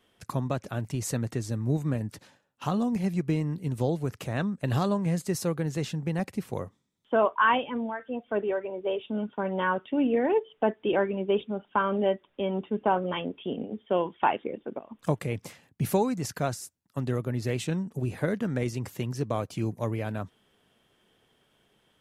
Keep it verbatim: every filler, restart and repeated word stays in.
Combat Anti-Semitism movement. How long have you been involved with C A M, and how long has this organization been active for? So I am working for the organization for now two years, but the organization was founded in two thousand nineteen, so five years ago. Okay. Before we discuss on the organization, we heard amazing things about you, Oriana.